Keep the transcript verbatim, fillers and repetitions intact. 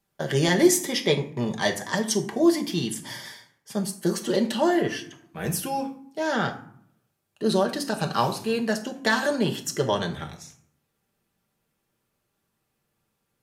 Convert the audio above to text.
realistisch denken als allzu positiv, sonst wirst du enttäuscht. Meinst du? Ja. Du solltest davon ausgehen, dass du gar nichts gewonnen hast.